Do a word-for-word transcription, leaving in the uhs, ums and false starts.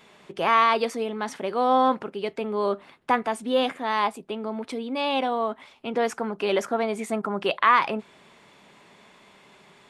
que, ah, yo soy el más fregón porque yo tengo tantas viejas y tengo mucho dinero. Entonces como que los jóvenes dicen como que, ah,